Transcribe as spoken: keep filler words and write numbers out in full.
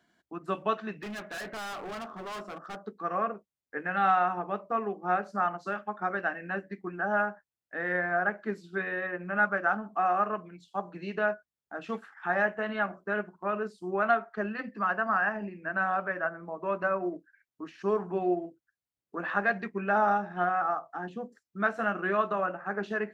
وتضبّط لي الدنيا بتاعتها، وأنا خلاص أنا خدت القرار إن أنا هابطّل وهاسمع نصايحك، هابعد عن الناس دي كلّها، آآ أركّز في إن أنا أبعد عنهم، أقرّب من صحاب جديدة، أشوف حياة تانية مختلفة خالص، وأنا اتكلّمت مع ده مع أهلي إن أنا هابعد عن الموضوع ده و والشُرب و والحاجات دي كلّها، ه هاشوف مثلًا رياضة والّا حاجة أشارك